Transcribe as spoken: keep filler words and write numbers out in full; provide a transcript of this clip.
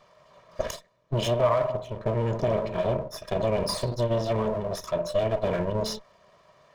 Gibarac est une communauté locale, c'est-à-dire une subdivision administrative de la municipalité.